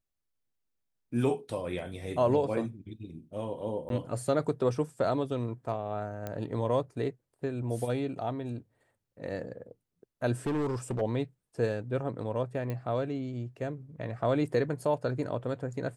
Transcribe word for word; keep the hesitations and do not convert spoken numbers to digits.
لقطة يعني اه، هيبقى لقطة. موبايل جميل. اه اه مم. اه. اصل انا كنت بشوف في امازون بتاع الامارات، لقيت الموبايل عامل آه، ألفين وسبعمية درهم امارات، يعني حوالي كام، يعني حوالي تقريبا سبعة وثلاثين او ثمانية وثلاثين الف